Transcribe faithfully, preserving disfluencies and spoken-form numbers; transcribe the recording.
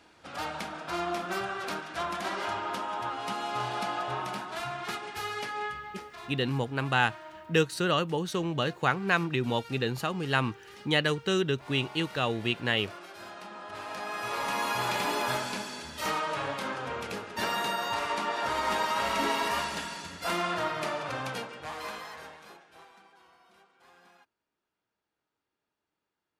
Nghị định một trăm năm mươi ba được sửa đổi bổ sung bởi khoản năm điều một Nghị định sáu mươi lăm, nhà đầu tư được quyền yêu cầu việc này.